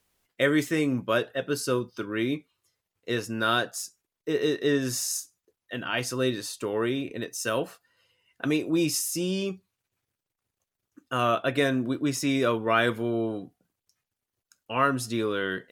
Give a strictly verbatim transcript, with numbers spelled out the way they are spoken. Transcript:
everything but episode three is not it is an isolated story in itself. I mean, we see uh, again we, we see a rival arms dealer